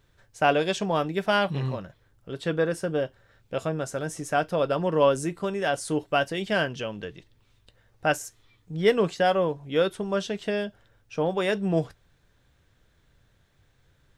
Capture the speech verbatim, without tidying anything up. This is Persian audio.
سلیقه‌شون با هم دیگه فرق میکنه. حالا چه برسه به بخواید مثلا سیصد تا آدمو راضی کنید از صحبتایی که انجام دادید. پس یه نکته رو یادتون باشه که شما باید محت...